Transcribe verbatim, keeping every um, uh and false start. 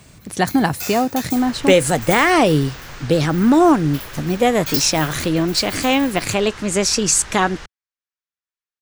הצלחנו להפתיע אותך עם משהו? בוודאי, בהמון. תמיד ידעתי שהארכיון שלכם, וחלק מזה שהסכמת